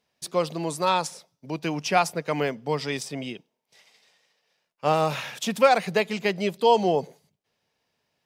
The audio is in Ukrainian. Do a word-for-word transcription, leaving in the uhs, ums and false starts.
кожному з нас бути учасниками Божої сім'ї. В четвер, декілька днів тому,